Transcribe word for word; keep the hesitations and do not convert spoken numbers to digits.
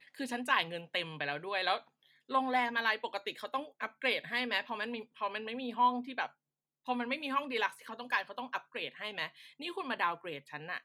คือฉันจ่ายเงินเต็มไปแล้วด้วยแล้วโรงแรมอะไรปกติเขาต้องอัปเกรดให้ไหมพอมันมีพอมันไม่มีห้องที่แบบพอมันไม่มีห้องดีลักซ์ที่เขาต้องการเขาต้องอัปเกรดให้ไหมนี่คุณมาดาวเกรดฉันน่ะ